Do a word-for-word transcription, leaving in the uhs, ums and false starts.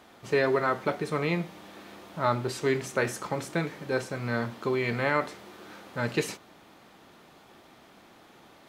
So when I plug this one in, um, the swing stays constant, it doesn't uh, go in and out. Uh, just